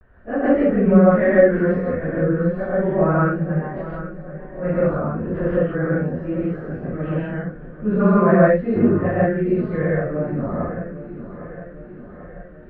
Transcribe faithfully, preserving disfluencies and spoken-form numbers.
That's I think more characteristic of the ones that like on the Fisher and the Seas and the Commissioner, who's on my way to every Easter of the